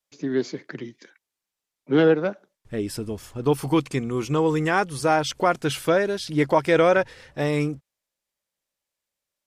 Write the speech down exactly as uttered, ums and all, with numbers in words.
estivesse escrita. Não é verdade? É isso, Adolfo. Adolfo Gutkin, nos Não Alinhados, às quartas-feiras e a qualquer hora em